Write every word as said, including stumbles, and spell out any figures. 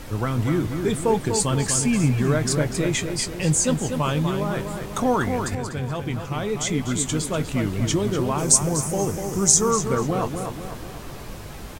around you. They focus on exceeding your expectations and simplifying your life. Corient has been helping high achievers just like you enjoy their lives more fully, preserve their wealth,